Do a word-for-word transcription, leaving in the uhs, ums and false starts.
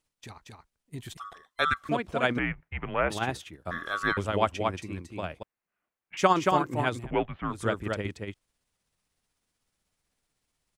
Jock, jock. Interesting. At the point, the point that I made even last, last year, year uh, was I was watching, watching the team play. play. Sean, Sean Thornton has the well-deserved reputation